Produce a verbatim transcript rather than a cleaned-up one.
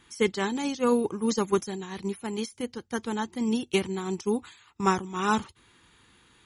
Sedrana ireo loza voajanahary ny fanesy tato anatin'ny herinandro maromaro.